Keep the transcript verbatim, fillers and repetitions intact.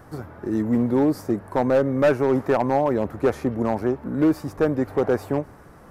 Et Windows, c'est quand même majoritairement, et en tout cas chez Boulanger, le système d'exploitation